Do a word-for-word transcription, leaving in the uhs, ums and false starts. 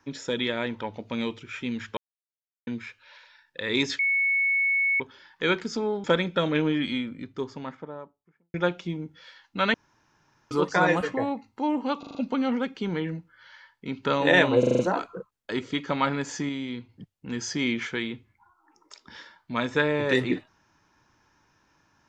de Série A, então acompanha outros times, times é, esses. Eu é que sou diferentão mesmo e, e, e torço mais para os times daqui. Não é nem os outros, Kaiser, mas por, por acompanhar os daqui mesmo. Então, é, mas exato. Aí fica mais nesse, nesse eixo aí. Mas é.